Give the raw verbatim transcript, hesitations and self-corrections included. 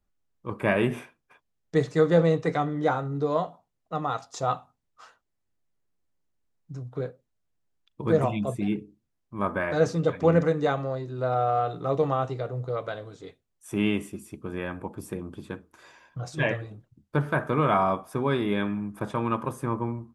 Ok. perché ovviamente cambiando la marcia, dunque, però Oddio, vabbè. sì. Vabbè, Adesso in Giappone carino. prendiamo il- l'automatica, dunque va bene così, Sì, sì, sì, così è un po' più semplice. Beh, assolutamente. perfetto. Allora, se vuoi, ehm, facciamo una prossima con-